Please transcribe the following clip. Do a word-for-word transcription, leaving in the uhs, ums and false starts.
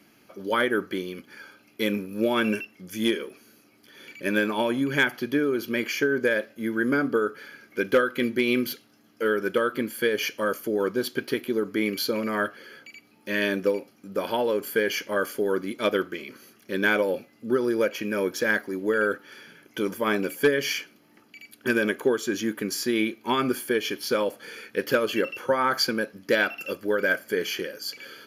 wider beam in one view. And then all you have to do is make sure that you remember the darkened beams or the darkened fish are for this particular beam sonar, and the, the hollowed fish are for the other beam. And that'll really let you know exactly where to find the fish. And then, of course, as you can see on the fish itself, it tells you approximate depth of where that fish is.